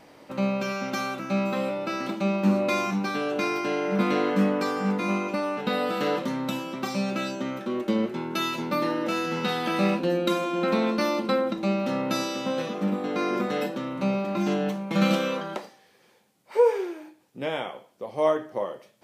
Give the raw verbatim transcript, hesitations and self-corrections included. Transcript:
Now, the hard part.